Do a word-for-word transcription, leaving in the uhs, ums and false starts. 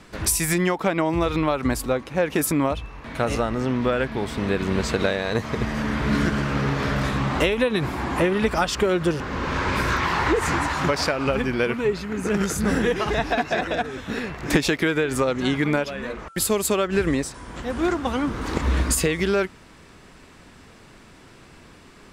Sizin yok hani onların var mesela. Herkesin var. Kazanız mübarek olsun deriz mesela yani. Evlenin. Evlilik aşkı öldürür. Başarılar dilerim. Bunu eşimizden misin? Teşekkür ederiz abi. İyi günler. Bir soru sorabilir miyiz? E buyurun bakalım. Sevgililer